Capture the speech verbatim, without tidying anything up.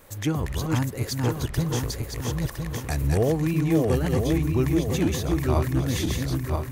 jobs and export potential, and more renewable energy will reduce our carbon emissions.